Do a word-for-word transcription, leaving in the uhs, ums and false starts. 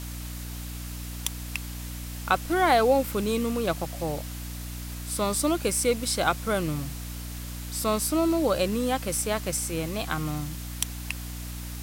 Apere a ɛwɔ mfonin no mu yɛ kɔkɔɔ. Sɔnsono kɛseɛ bi hyɛ apere no mu. Sɔnsono no wɔ ani akɛseɛ akɛseɛ ne ano.